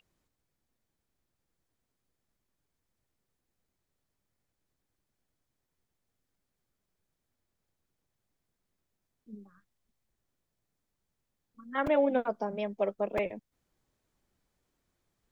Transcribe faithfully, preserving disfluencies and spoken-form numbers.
Dame uno también por correo.